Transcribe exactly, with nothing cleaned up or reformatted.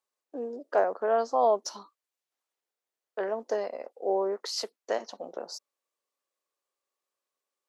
그니까요. 그래서 저 연령대 오육십 대 정도였어요.